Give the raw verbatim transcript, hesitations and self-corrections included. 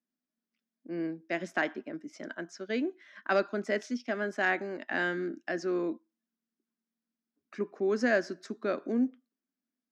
Peristaltik ein bisschen anzuregen. Aber grundsätzlich kann man sagen, ähm, also Glucose, also Zucker und